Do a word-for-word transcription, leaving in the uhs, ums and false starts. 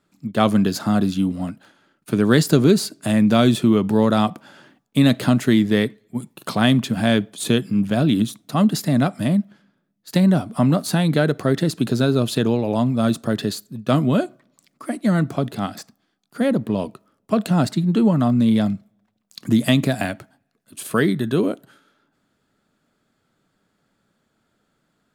governed as hard as you want. For the rest of us and those who are brought up in a country that claim to have certain values, time to stand up, man. Stand up. I'm not saying go to protest because, as I've said all along, those protests don't work. Create your own podcast. Create a blog. Podcast. You can do one on the um, the Anchor app. It's free to do it.